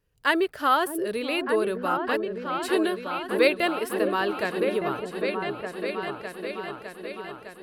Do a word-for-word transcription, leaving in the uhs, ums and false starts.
امہِ خاص رِلے دورٕ باپتھ چھُنہٕ ویٹن استعمال کرنہٕ یِوان۔